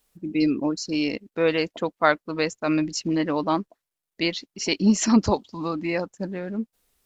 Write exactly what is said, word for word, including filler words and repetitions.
Benim o şeyi böyle çok farklı beslenme biçimleri olan bir şey insan topluluğu diye hatırlıyorum.